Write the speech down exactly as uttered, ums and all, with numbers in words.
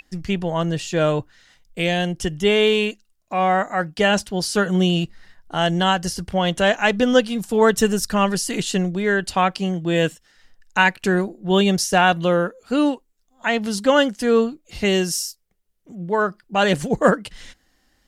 people on the show. And today, our our guest will certainly uh, not disappoint. I, I've been looking forward to this conversation. We are talking with actor William Sadler, who I was going through his work, body of work,